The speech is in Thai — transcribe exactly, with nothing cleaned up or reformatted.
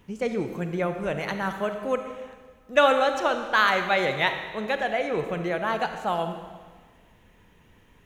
นี่จะอยู่คนเดียวเผื่อในอนาคตกูโดนรถชนตายไปอย่างเงี้ยมันก็จะได้อยู่คนเดียวได้ก็ซ้อม